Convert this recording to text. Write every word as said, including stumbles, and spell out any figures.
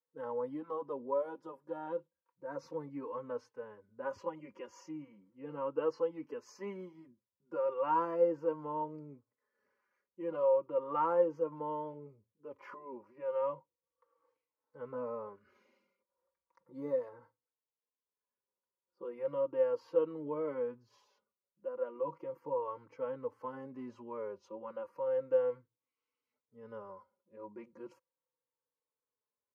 Now, when you know the words of God, that's when you understand. That's when you can see. You know, that's when you can see the lies among, you know, the lies among the truth, you know. And, um, yeah. So, you know, there are certain words that I'm looking for. I'm trying to find these words. So when I find them, you know, it'll be good.